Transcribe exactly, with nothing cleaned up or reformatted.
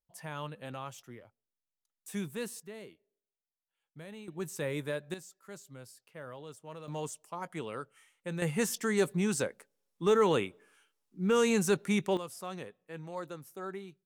town in Austria. To this day, many would say that this Christmas carol is one of the most popular in the history of music. Literally, millions of people have sung it in more than thirty